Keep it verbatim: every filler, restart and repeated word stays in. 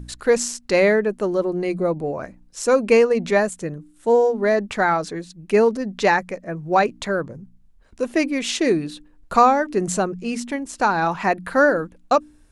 Chris stared at the little Negro boy, so gaily dressed in full red trousers, gilded jacket, and white turban. The figure's shoes, carved in some Eastern style, had curved up